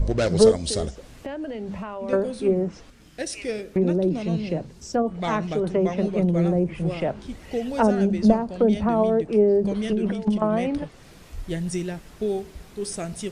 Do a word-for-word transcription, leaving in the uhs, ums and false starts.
Feminine power is relationship, self-actualization in relationship. Um, masculine power is ego mind.